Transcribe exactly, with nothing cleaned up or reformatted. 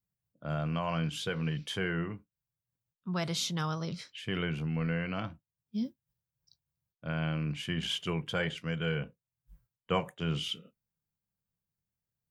uh, nineteen seventy-two. Where does Shanoa live? She lives in Woonona. Yeah. And she still takes me to doctors